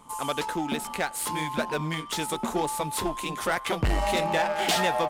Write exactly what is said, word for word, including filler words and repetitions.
I'm the coolest cat, smooth like the moochers. Of course I'm talking crack, I'm walking that. Never